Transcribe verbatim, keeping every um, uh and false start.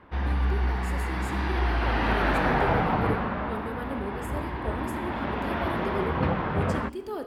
ଏଇଠି ମାସ ଶେଷ ହେଲେ ଅନ୍ୟମାନେ ମୋ ବିଷୟରେ କ'ଣ ସବୁ ଭାବୁଥାଇପାରନ୍ତି ବୋଲି ମୁଁ ଚିନ୍ତିତ ଅଛି।